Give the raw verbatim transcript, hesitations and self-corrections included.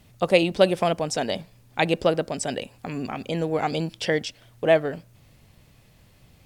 Okay, you plug your phone up on Sunday. I get plugged up on Sunday. I'm I'm in the I'm in church, whatever.